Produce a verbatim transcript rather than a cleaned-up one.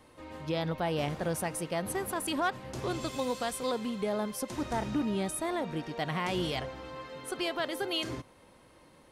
Jangan lupa ya, terus saksikan Sensasi Hot untuk mengupas lebih dalam seputar dunia selebriti tanah air. Setiap hari Senin,